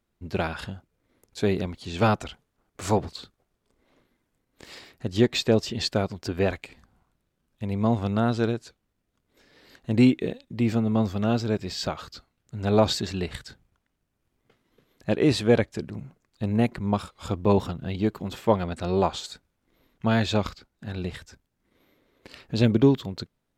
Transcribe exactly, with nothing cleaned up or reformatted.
dragen twee emmertjes water, bijvoorbeeld. Het juk stelt je in staat om te werken. En die man van Nazareth, en die, die van de man van Nazareth is zacht en de last is licht. Er is werk te doen. Een nek mag gebogen, een juk ontvangen met een last, maar zacht en licht. We zijn bedoeld om te